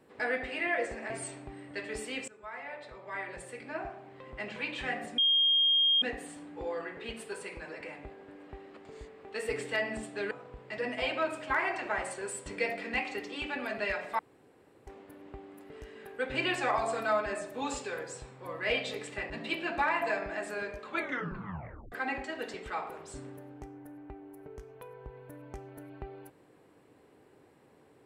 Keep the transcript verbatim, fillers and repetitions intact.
A repeater is an S that receives a wired or wireless signal and retransmits or repeats the signal again. This extends the and enables client devices to get connected even when they are far. Repeaters are also known as boosters or range extenders, and people buy them as a quicker connectivity problems.